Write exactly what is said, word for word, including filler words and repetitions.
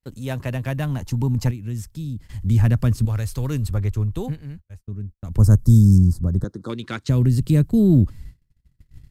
yang kadang-kadang nak cuba mencari rezeki di hadapan sebuah restoran sebagai contoh. Mm-hmm. Restoran tak puas hati sebab dia kata kau ni kacau rezeki aku.